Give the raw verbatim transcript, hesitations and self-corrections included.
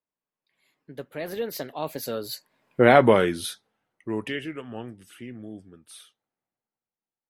The presidents and officers, rabbis, rotated among the three movements.